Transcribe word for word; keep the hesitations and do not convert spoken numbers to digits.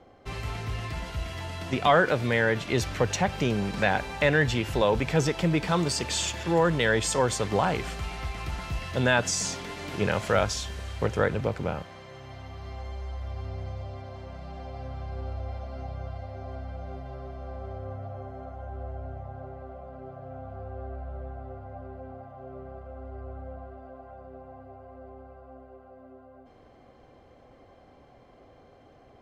The art of marriage is protecting that energy flow because it can become this extraordinary source of life. And that's, you know, for us, worth writing a book about.